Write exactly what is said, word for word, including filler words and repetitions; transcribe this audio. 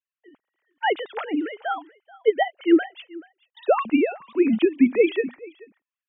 I just want to use myself. Is that too much? Sophia, please just be patient.